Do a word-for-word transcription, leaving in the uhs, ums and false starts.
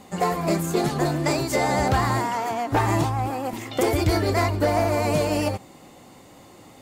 It's human nature. Why, why does it do me that way?